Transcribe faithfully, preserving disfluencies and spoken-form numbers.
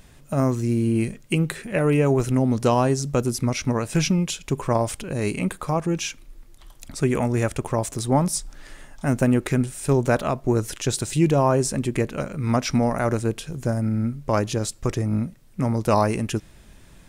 uh, the ink area with normal dyes, but it's much more efficient to craft a ink cartridge. So you only have to craft this once, and then you can fill that up with just a few dyes, and you get uh, much more out of it than by just putting normal dye into.